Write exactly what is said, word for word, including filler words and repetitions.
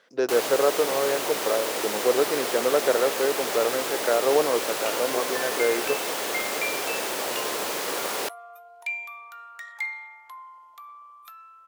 Desde hace rato no lo habían comprado. Yo me acuerdo que iniciando la carrera ustedes compraron ese carro, bueno, lo sacaron más bien a crédito.